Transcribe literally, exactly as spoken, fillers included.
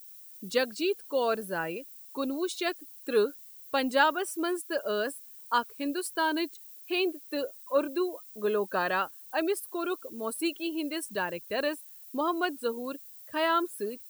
جگجیت کور زاے کُنوُہ شیتھ تٕرٛہ پنجابس منٛز تہٕ ٲس اکھ ہندوستانٕچ ہِنٛدۍ تہٕ اُردوٗ گلوکارہ أمِس کوٚرُکھ موسیقی ہندِس ڈایریٚکٹرس محمد ظہور خیام سۭتۍ۔